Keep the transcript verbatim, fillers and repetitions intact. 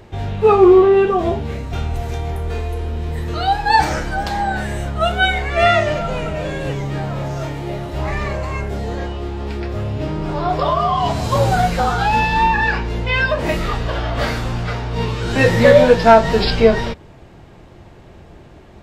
So little. You're going to top the skip.